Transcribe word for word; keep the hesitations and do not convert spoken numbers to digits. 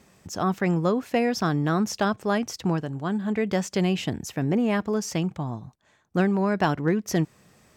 It's offering low fares on nonstop flights to more than one hundred destinations from Minneapolis, Saint Paul. Learn more about routes and